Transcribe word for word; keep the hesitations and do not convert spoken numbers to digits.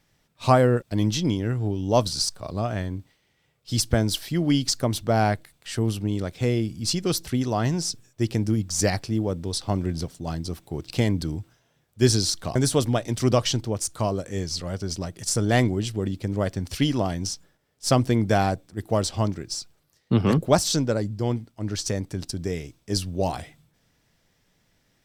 hire an engineer who loves Scala, and he spends a few weeks, comes back, shows me like, hey, you see those three lines? They can do exactly what those hundreds of lines of code can do. This is Scala. And this was my introduction to what Scala is, right? It's like, it's a language where you can write in three lines something that requires hundreds. Mm-hmm. The question that I don't understand till today is why.